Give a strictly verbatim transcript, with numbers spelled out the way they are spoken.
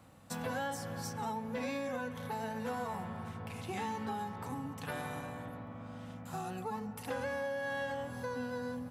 Brazos aún miro el reloj, queriendo encontrar algo entre